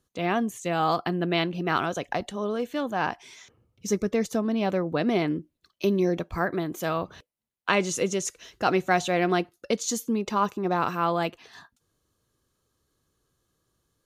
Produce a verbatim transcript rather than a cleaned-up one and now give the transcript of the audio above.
stand still. And the man came out and I was like, I totally feel that. He's like, but there's so many other women in your department. So I just, it just got me frustrated. I'm like, it's just me talking about how like